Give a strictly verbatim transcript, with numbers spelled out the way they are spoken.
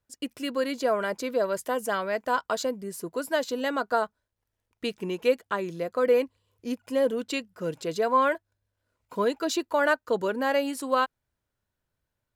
इतली बरी जेवणाची वेवस्था जांव येता अशें दिसूंकुच नाशिल्लें म्हाका. पिकनिकेक आयिल्लेकडेन इतलें रुचीक घरचें जेवण? खंय कशी कोणाक खबर ना रे ही सुवात?